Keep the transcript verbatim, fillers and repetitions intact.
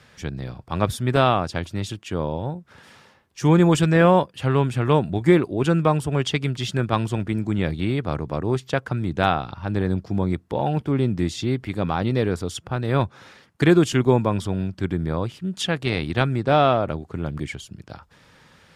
주셨네요. 반갑습니다. 잘 지내셨죠? 주원님 오셨네요. 샬롬 샬롬. 목요일 오전 방송을 책임지시는 방송 빈곤 이야기 바로바로 바로 시작합니다. 하늘에는 구멍이 뻥 뚫린 듯이 비가 많이 내려서 습하네요. 그래도 즐거운 방송 들으며 힘차게 일합니다. 라고 글 남겨주셨습니다.